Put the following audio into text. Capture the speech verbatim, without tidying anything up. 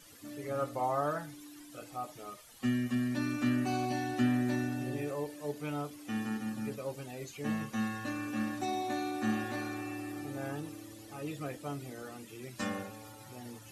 You got a bar, that top note. You need to open up, get the open A string. And then, I use my thumb here on G. Then